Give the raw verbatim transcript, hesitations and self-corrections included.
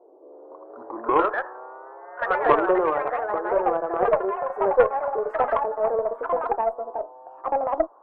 ಮಂಗಳವಾರ ಮಂಗಳವಾರ ಮಾಡಿ